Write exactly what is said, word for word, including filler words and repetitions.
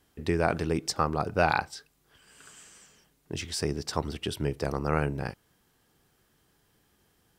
Do that and delete time like that. As you can see, the toms have just moved down on their own now.